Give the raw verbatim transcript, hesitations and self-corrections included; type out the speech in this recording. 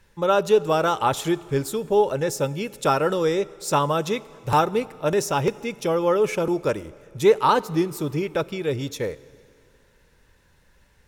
રાજ્ય દ્વારા આશ્રિત ફિલસૂફો અને સંગીત ચારણોએ સામાજિક, ધાર્મિક અને સાહિત્યિક ચળવળો શરૂ કરી, જે આજ દિન સુધી ટકી રહી છે.